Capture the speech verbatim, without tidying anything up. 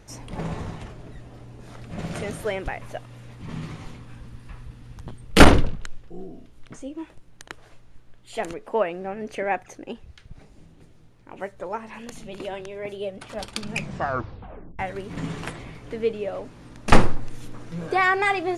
It's gonna slam by itself. Ooh. See? I'm recording, don't interrupt me. I worked a lot on this video and you're already interrupting me like battery the video. Yeah, I'm not even